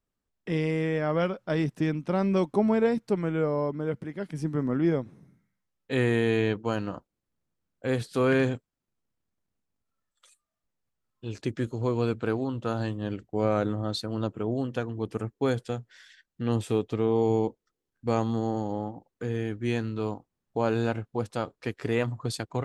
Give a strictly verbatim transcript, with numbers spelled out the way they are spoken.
Eh, a ver, ahí estoy entrando. ¿Cómo era esto? ¿Me lo, me lo explicás que siempre me olvido? Eh, bueno, esto es el típico juego de preguntas en el cual nos hacen una pregunta con cuatro respuestas. Nosotros vamos eh, viendo cuál es la respuesta que creemos que sea